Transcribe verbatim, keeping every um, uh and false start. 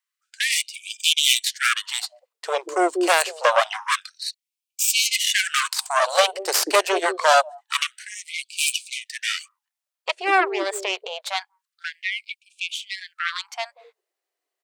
creating E D X strategies to improve cash flow on your rentals. See the show notes for a link to schedule your call and improve your cash flow today. If you're a real estate agent, lender, or professional in Burlington,